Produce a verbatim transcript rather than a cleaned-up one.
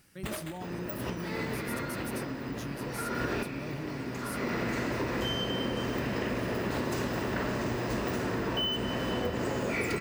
Greatest longing of human existence is to know Jesus, to know who he is.